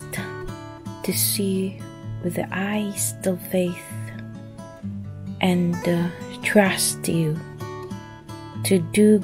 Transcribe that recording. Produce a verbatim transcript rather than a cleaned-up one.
to see with the eyes of faith and uh, trust you to do